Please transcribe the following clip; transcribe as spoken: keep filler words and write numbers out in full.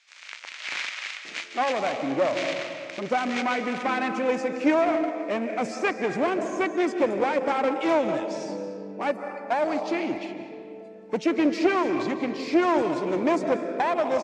All of that can go. Sometimes you might be financially secure, and a sickness, one sickness can wipe out an illness. Might always change. But you can choose. You can choose in the midst of all of this